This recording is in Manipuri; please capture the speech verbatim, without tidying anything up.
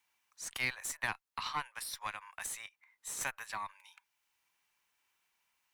ꯁ꯭ꯀꯦꯜ ꯑꯁꯤꯗ ꯑꯍꯥꯟꯕ ꯁ꯭ꯋꯥꯔꯝ ꯑꯁꯤ ꯁꯗꯖꯥꯝꯅꯤ꯫